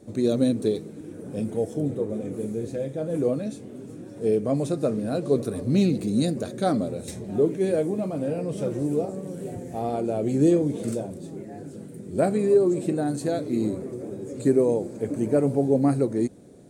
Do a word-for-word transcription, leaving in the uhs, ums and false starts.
Rápidamente, en conjunto con la Intendencia de Canelones, eh, vamos a terminar con tres mil quinientas cámaras, lo que de alguna manera nos ayuda a la videovigilancia. La videovigilancia, y quiero explicar un poco más lo que